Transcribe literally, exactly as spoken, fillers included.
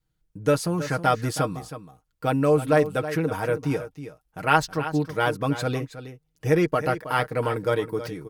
दसौँ शताब्दीसम्म कन्नौजलाई दक्षिण भारतीय राष्ट्रकुट राजवंशले धेरै पटक आक्रमण गरेको थियो।